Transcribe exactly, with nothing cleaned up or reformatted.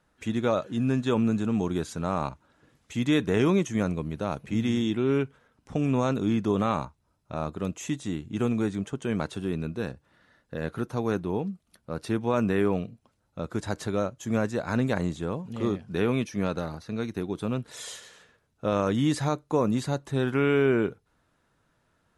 비리가 있는지 없는지는 모르겠으나 비리의 내용이 중요한 겁니다. 비리를 폭로한 의도나 아, 그런 취지 이런 거에 지금 초점이 맞춰져 있는데 에, 그렇다고 해도 어, 제보한 내용 어, 그 자체가 중요하지 않은 게 아니죠. 네. 그 내용이 중요하다 생각이 되고 저는 어, 이 사건, 이 사태를